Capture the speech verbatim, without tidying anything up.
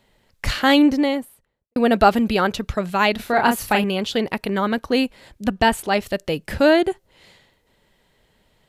kindness. They went above and beyond to provide for, for us financially and economically the best life that they could.